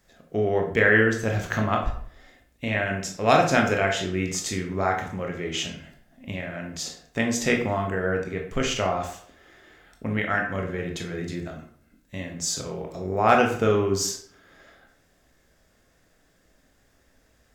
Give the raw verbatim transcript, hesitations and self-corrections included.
or barriers that have come up. And a lot of times it actually leads to lack of motivation, and things take longer, they get pushed off when we aren't motivated to really do them. And so a lot of those